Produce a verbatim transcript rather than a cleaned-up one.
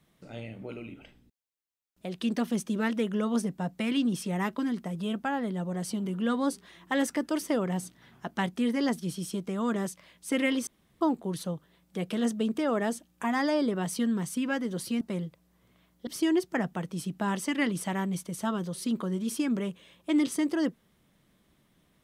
en vuelo libre. El quinto Festival de Globos de Papel iniciará con el taller para la elaboración de globos a las catorce horas. A partir de las diecisiete horas se realizará un concurso, ya que a las veinte horas hará la elevación masiva de doscientos papel. Las opciones para participar se realizarán este sábado cinco de diciembre en el Centro de